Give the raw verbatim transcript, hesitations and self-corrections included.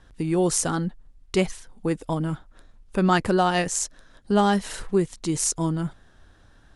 For your son, death with honour. For Michaelias, life with dishonour.